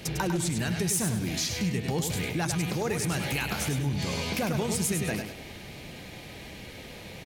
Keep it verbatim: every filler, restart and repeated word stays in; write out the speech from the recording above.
Alucinante sándwich y de postre, las mejores malteadas del mundo. Carbón sesenta.